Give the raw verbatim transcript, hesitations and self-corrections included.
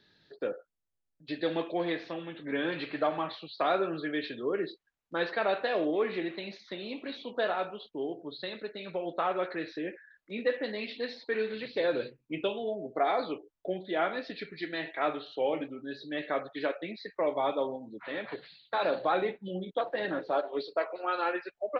de ter uma correção muito grande, que dá uma assustada nos investidores, mas, cara, até hoje ele tem sempre superado os topos, sempre tem voltado a crescer, independente desses períodos de queda. Então, no longo prazo, confiar nesse tipo de mercado sólido, nesse mercado que já tem se provado ao longo do tempo, cara, vale muito a pena, sabe? Você está com uma análise completamente